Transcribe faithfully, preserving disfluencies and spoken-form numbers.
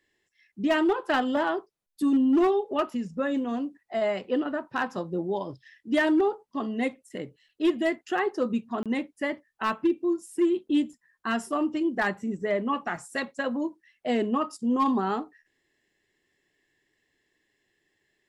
They are not allowed to know what is going on uh, in other parts of the world. They are not connected. If they try to be connected, our people see it as something that is uh, not acceptable and not normal.